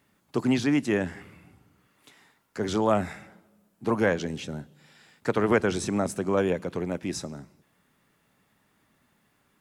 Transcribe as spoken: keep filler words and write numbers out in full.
Только не живите, как жила другая женщина, которая в этой же семнадцатой главе, о которой написано.